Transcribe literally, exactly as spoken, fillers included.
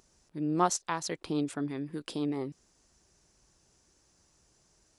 We must ascertain from him who came in.